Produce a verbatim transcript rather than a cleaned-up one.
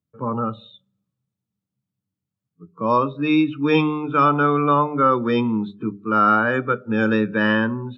upon us. Because these wings are no longer wings to fly, but merely vans